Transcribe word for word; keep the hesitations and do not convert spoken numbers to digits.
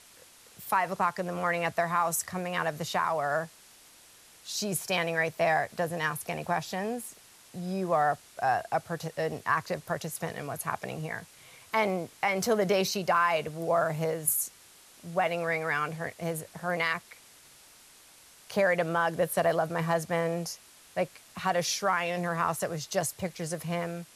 five o'clock in the morning at their house, coming out of the shower. She's standing right there, doesn't ask any questions. You are a, a part- an active participant in what's happening here. And until the day she died, wore his wedding ring around her his her neck, carried a mug that said, "I love my husband," like had a shrine in her house that was just pictures of him.